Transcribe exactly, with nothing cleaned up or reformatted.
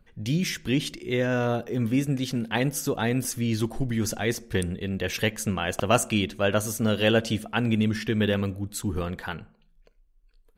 Die spricht er im Wesentlichen eins zu eins wie Succubius Eispin in Der Schrecksenmeister, was geht, weil das ist eine relativ angenehme Stimme, der man gut zuhören kann.